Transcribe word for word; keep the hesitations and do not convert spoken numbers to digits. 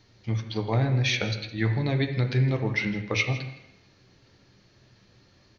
Впливає на щастя. Його навіть на день народження бажати